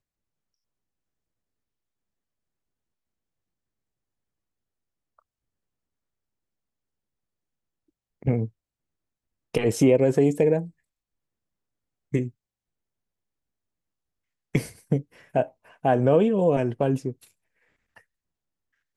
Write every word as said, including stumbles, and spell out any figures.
Mm. Que cierro ese Instagram. Sí. ¿A- ¿Al novio o al falso?